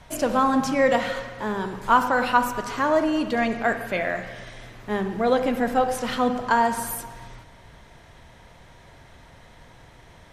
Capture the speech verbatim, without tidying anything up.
To volunteer to um, offer hospitality during art fair. Um, we're looking for folks to help us